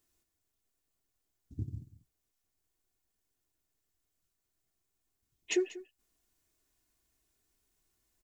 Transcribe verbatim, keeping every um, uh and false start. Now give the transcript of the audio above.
춤,